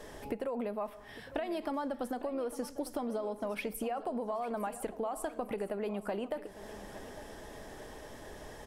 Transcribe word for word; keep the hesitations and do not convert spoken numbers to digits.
Петроглифов. Ранее команда познакомилась с искусством золотного шитья, побывала на мастер-классах по приготовлению калиток